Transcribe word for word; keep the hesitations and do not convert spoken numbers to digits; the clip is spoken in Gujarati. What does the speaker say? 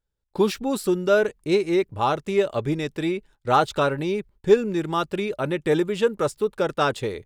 ખુશ્બુ સુંદર એ એક ભારતીય અભિનેત્રી, રાજકારણી, ફિલ્મ નિર્માત્રી અને ટેલિવિઝન પ્રસ્તુતકર્તા છે.